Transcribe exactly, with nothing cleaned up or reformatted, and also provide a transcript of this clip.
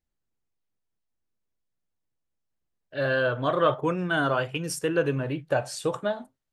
آه، مرة كنا رايحين ستيلا دي ماري بتاعت السخنة.